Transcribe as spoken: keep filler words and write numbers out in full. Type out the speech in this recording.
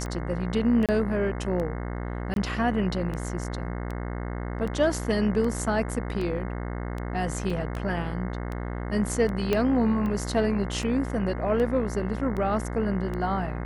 suggested that he didn't know her at all and hadn't any sister. But just then Bill Sikes appeared, as he had planned, and said the young woman was telling the truth and that Oliver was a little rascal and a liar.